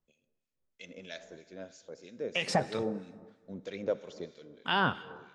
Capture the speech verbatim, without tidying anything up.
En, en las elecciones recientes. Exacto. Un, un treinta por ciento. El, ah.